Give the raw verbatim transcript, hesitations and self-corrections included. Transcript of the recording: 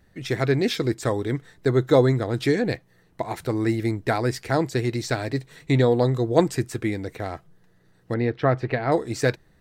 She had initially told him they were going on a journey, but after leaving Dallas County he decided he no longer wanted to be in the car. When he had tried to get out, he said,